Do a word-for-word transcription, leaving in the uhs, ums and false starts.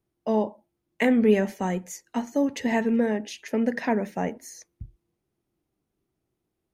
or embryophytes are thought to have emerged from the charophytes.